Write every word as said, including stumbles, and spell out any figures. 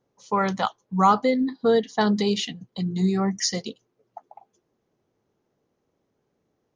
for the Robin Hood Foundation in New York City.